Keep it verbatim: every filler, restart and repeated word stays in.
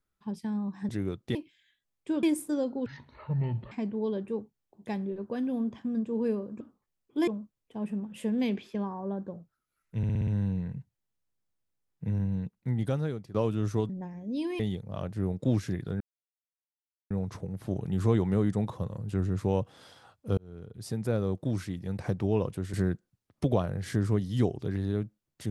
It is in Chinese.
好像很这个电就类似的故事他们太多了，就感觉观众他们就会有那种叫什么审美疲劳了都。嗯嗯，你刚才有提到就是说难，因为电影啊这种故事里的这种重复，你说有没有一种可能，就是说，呃，现在的故事已经太多了，就是不管是说已有的这些